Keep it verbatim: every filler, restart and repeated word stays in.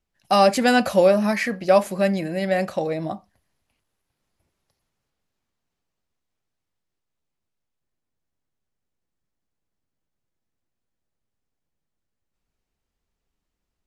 呃，这边的口味的话是比较符合你的那边口味吗？